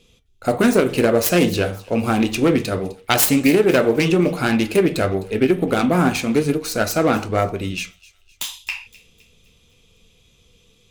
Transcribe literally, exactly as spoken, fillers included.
Kakwenza Rukira Abasaija omuhandiki w'ebitabo asingire ebirabo bingi mu kuhandika ebitabo ebiri kugamba aha nshonga eziri kusaasa abantu ba buriijo.